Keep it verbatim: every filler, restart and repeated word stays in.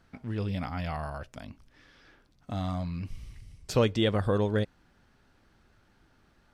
really an I R R thing. Um, so like, do you have a hurdle rate?